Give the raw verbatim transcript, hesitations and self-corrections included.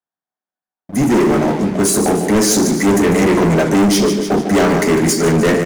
Vivevano in questo complesso di pietre nere come la pece o bianche e risplendenti